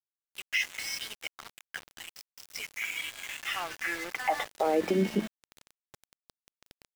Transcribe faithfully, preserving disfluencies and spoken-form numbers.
You should see the consequences. How good at fighting he